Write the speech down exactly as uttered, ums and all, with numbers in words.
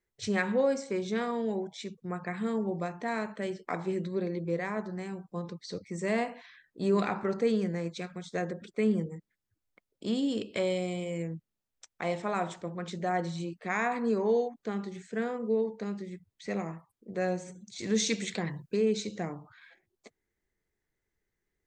Tinha arroz, feijão, ou tipo macarrão ou batata, e a verdura liberado, né? O quanto a pessoa quiser, e o- a proteína, e tinha a quantidade da proteína. E é, aí eu falava, tipo, a quantidade de carne, ou tanto de frango, ou tanto de, sei lá, das, dos tipos de carne, peixe e tal.